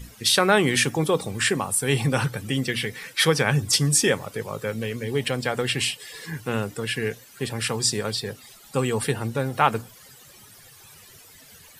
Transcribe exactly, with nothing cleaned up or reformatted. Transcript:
相当于是工作同事嘛，所以呢，肯定就是说起来很亲切嘛，对吧？对，每每位专家都是，嗯、呃，都是非常熟悉，而且都有非常大的